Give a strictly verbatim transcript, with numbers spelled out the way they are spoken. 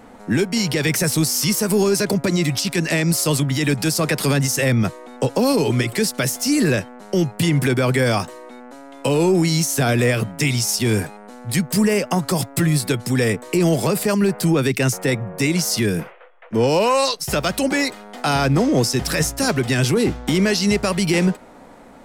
Le Big avec sa sauce si savoureuse accompagnée du Chicken M sans oublier le deux cent quatre-vingt-dix M. Oh oh, mais que se passe-t-il? On pimpe le burger. Oh oui, ça a l'air délicieux. Du poulet, encore plus de poulet. Et on referme le tout avec un steak délicieux. Oh, ça va tomber! Ah non, c'est très stable, bien joué. Imaginé par Big M.